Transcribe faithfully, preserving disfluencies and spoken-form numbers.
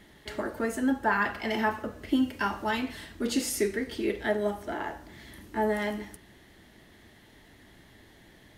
turquoise in the back, and they have a pink outline, which is super cute. I love that. And then